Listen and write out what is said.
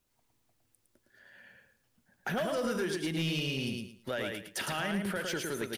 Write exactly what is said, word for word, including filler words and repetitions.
I don't know that there's any like time pressure for the